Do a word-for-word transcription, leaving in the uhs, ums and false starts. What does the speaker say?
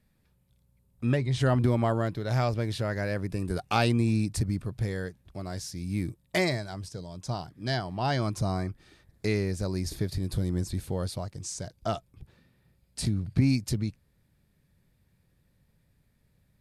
making sure I'm doing my run through the house, making sure I got everything that I need to be prepared when I see you. And I'm still on time. Now, my on time is at least fifteen to twenty minutes before so I can set up. To be, to be